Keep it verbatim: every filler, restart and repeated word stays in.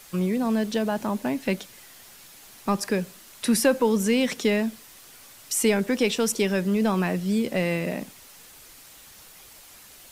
ennuyeux dans notre job à temps plein. Fait que, en tout cas, tout ça pour dire que c'est un peu quelque chose qui est revenu dans ma vie. Euh,